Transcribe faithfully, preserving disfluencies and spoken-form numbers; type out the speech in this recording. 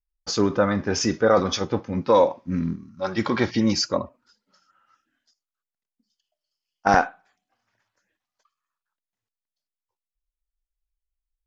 Assolutamente sì, però ad un certo punto mh, non dico che finiscono. Eh,